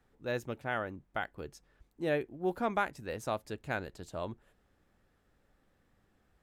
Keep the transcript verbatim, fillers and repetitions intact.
There's McLaren backwards. You know, we'll come back to this after Canada, Tom.